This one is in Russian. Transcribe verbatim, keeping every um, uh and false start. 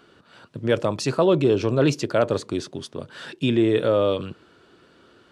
Например, там психология, журналистика, ораторское искусство. Или... Э,